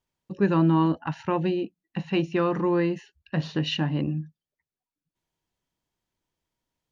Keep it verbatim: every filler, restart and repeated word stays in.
gwyddonol a phrofi effeithio rwydd y llysiau hyn.